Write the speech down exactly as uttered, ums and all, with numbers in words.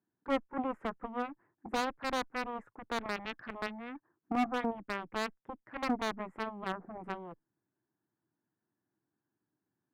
टेपुलिसोफैयो, जाय भाराफारि स्कुटार लाना खारलाङो। महरनि बाइकआ किक खालामब्लाबो जायियाव हमजायो।